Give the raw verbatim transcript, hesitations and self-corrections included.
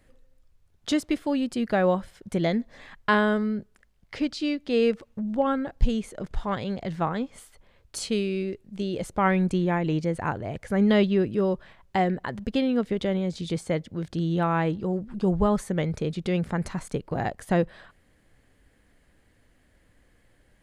Just before you do go off, Dylan, um, could you give one piece of parting advice to the aspiring D E I leaders out there? Because I know you, you're um, at the beginning of your journey, as you just said, with D E I, you're you're well cemented. You're doing fantastic work. So